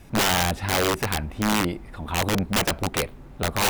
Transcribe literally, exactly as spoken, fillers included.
มาใช้สถานที่ของเขาคือมาจากภูเก็ตแล้วก็